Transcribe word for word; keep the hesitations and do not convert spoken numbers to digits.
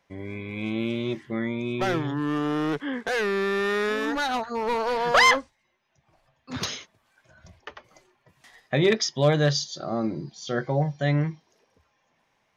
Have you explored this um circle thing?